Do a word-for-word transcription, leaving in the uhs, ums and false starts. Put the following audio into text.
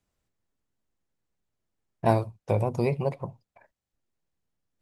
À, từ đó tôi ghét nít luôn.